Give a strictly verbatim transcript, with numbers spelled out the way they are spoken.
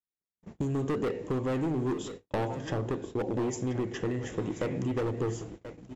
He noted that providing routes or sheltered walkways may be a challenge for the app developers.